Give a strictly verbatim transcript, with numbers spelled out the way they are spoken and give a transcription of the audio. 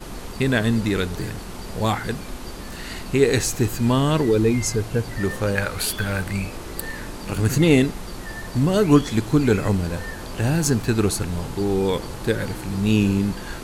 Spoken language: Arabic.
هنا عندي ردين. واحد، هي استثمار وليس تكلفة يا أستاذي. رقم اثنين، ما قلت لكل العملاء لازم تدرس الموضوع وتعرف لمين